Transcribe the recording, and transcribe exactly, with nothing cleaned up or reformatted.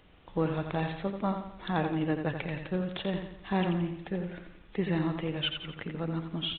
korhatárszatba, három évet be kell töltse, három évtől tizenhat éves korukig vannak most.